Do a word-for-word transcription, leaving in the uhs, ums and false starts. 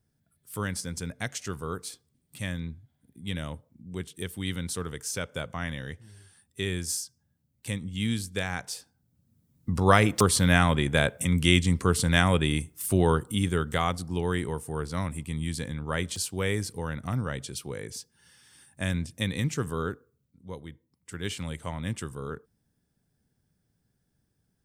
For instance, an extrovert can, you know, which if we even sort of accept that binary, mm-hmm. is can use that bright personality, that engaging personality for either God's glory or for his own. He can use it in righteous ways or in unrighteous ways. And an introvert, what we traditionally call an introvert,